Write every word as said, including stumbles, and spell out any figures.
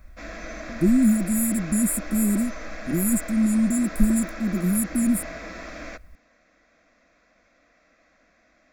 दू हजार दस पर राष्ट्रमंडल खेलक उद्घाटन